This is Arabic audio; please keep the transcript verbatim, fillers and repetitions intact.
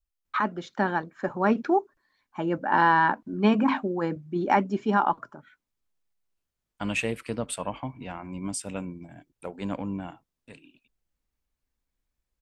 حد اشتغل في هوايته هيبقى ناجح وبيأدي فيها أكتر. انا شايف كده بصراحة. يعني مثلا لو جينا قلنا ال-